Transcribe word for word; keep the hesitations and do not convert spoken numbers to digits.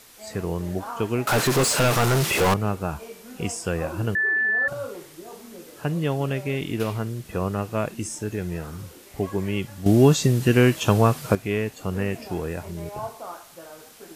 새로운 목적을 가지고 살아가는 변화가 있어야 하는 것입니다. 한 영혼에게 이러한 변화가 있으려면 복음이 무엇인지를 정확하게 전해 주어야 합니다.